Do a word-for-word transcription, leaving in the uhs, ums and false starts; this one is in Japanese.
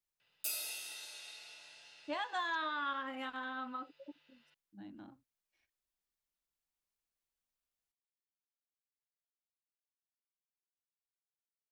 やだー。いやー、まあ、ないな。